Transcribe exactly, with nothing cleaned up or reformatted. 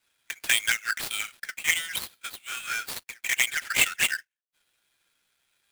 contain networks of computers as well as computing infrastructure.